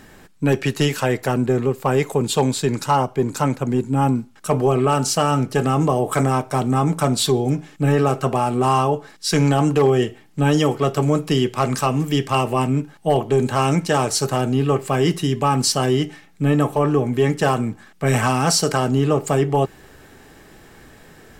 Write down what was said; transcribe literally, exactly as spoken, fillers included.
ในพิธีไขการเดินรถไฟขนส่งสินค้าเป็นครั้งทมิตรนั้นขบวนล้านสร้างจะนำเอาคณะการนำขั้นสูงในรัฐบาลลาวซึ่งนำโดยนายกรัฐมนตรีพันคำวิภาวันออกเดินทางจากสถานีรถไฟที่บ้านไซในนครหลวงเวียงจันทน์ไปหาสถานีรถไฟบ